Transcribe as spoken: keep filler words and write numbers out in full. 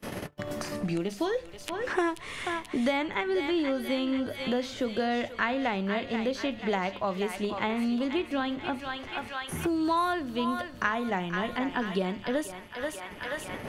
Beautiful? Then I will be using the sugar eyeliner in the shade black, obviously, and will be drawing a small winged eyeliner, and again it is